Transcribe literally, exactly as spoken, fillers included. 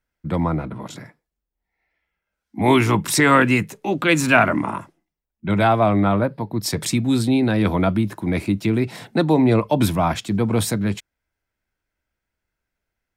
Doma na dvoře. Můžu přihodit úklid zdarma, dodával Nalle, pokud se příbuzní na jeho nabídku nechytili nebo měl obzvláště dobrosrdečný.